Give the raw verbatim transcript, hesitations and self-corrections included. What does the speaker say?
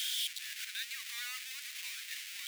可能你有高压锅就好一点，我